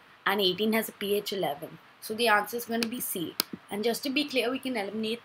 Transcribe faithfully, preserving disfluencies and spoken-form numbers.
and eighteen has a pH eleven. So the answer is going to be C. And just to be clear, we can eliminate